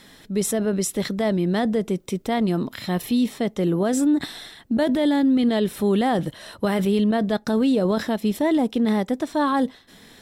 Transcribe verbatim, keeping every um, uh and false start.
بسبب استخدام مادة التيتانيوم خفيفة الوزن بدلا من الفولاذ، وهذه المادة قوية وخفيفة لكنها تتفاعل